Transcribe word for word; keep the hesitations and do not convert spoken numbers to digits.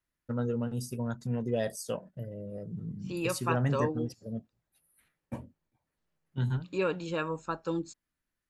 romanzo umanistico un attimino diverso. Eh, Sì, ho sicuramente... fatto, Uh-huh. io dicevo, ho fatto un